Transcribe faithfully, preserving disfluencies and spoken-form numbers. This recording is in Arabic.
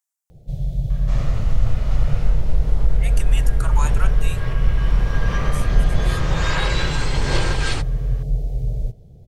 ايه كمية الكربوهيدرات دي؟